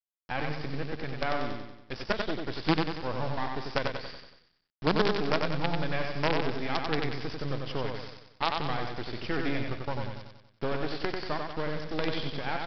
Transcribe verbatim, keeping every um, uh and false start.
adding significant value, especially for students or home office setups. Windows eleven Home and S Mode is the operating system of choice, optimized for security and performance, though it restricts software installation to apps